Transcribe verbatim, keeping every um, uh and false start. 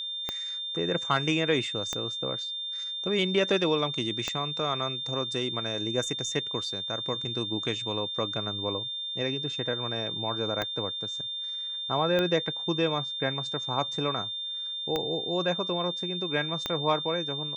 তো এদের ফান্ডিং এরও ইস্যু আছে, বুঝতে পারছো। তবে ইন্ডিয়াতে ওই যে বললাম কি, যে বিশ্বন্ত আনন্দ ধরো যেই মানে লিগাসিটা সেট করছে, তারপর কিন্তু গুকেশ বলো প্রজ্ঞানন্দ বলো, এরা কিন্তু সেটার মানে মর্যাদা রাখতে পারতেছে। আমাদের ওই যে একটা খুদে গ্র্যান্ড মাস্টার ফাহাদ ছিল না, ও ও ও দেখো তোমার হচ্ছে কিন্তু গ্র্যান্ড মাস্টার হওয়ার পরে যখন